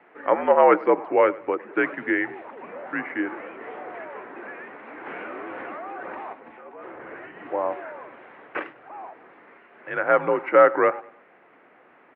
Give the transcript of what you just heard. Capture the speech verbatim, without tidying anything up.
I don't know how I subbed twice, but thank you, game. Appreciate it. Wow. And I have no chakra.